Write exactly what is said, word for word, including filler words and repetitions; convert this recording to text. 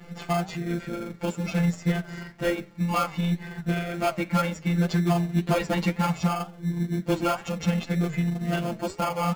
trwać w posłuszeństwie tej mafii watykańskiej. Dlaczego? I to jest najciekawsza poznawczo część tego filmu, miano postawa